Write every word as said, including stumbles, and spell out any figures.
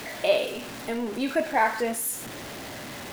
A. And you could practice